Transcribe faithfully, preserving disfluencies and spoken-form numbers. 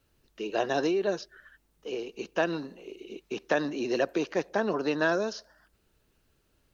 de ganaderas eh, están, eh, están y de la pesca están ordenadas